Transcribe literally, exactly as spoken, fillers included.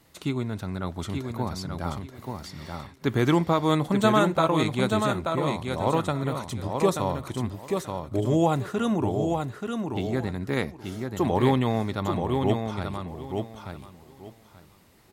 시키고 있는 장르라고 보시면 될 것 같습니다. 근데 베드룸 팝은 혼자만 따로 얘기가 되지 않고요. 여러 장르를 같이 묶여서 좀 묶여서 모호한 흐름으로 모호한 흐름으로 얘기가 되는데 좀 어려운 용어입니다만 어려운 용어입니다만 로파이